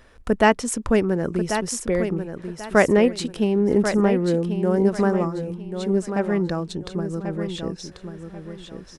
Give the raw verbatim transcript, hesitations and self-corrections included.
But that disappointment at least was spared me, for at night she came into my room, knowing of my longing. She was ever indulgent to my little wishes.